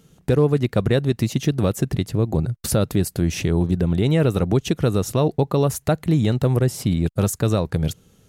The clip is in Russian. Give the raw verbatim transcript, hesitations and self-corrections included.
первого декабря две тысячи двадцать третьего года. В соответствующее уведомление разработчик разослал около ста клиентам в России, рассказал коммерсант.